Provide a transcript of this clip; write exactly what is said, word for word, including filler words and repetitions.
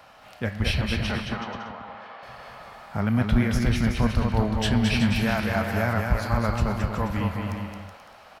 jakby się wydarzyło. Ale my tu jesteśmy po to, bo uczymy się wiary, a wiara pozwala człowiekowi